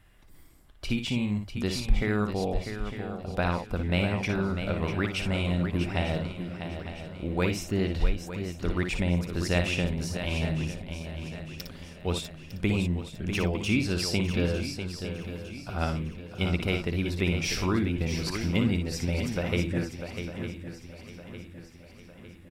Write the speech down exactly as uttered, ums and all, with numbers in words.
teaching this parable about the manager of a rich man who had wasted the rich man's possessions and was being, Joel Jesus seemed to um, indicate that he was being shrewd and was commending this man's behavior.